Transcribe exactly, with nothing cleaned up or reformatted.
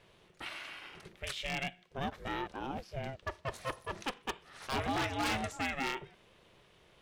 Appreciate it. Love that. I like it. I've always wanted to say that.